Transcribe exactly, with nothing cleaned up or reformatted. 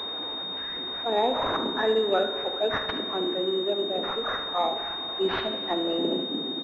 Alright, I will work focus on the rhythm basis of vision and meaning.